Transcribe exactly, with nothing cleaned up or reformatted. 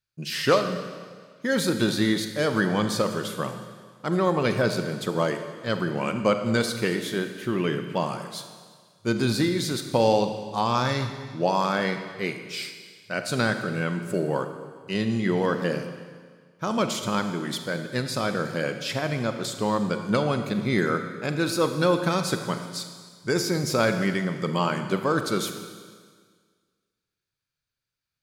Shut. Here's a disease everyone suffers from. I'm normally hesitant to write everyone, but in this case it truly applies. The disease is called I Y H. That's an acronym for In Your Head. How much time do we spend inside our head chatting up a storm that no one can hear and is of no consequence? This inside meeting of the mind diverts us